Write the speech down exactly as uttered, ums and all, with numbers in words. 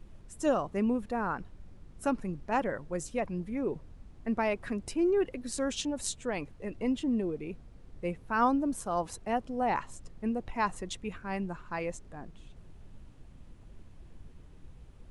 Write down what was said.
Still, they moved on. Something better was yet in view, and by a continued exertion of strength and ingenuity, they found themselves at last in the passage behind the highest bench.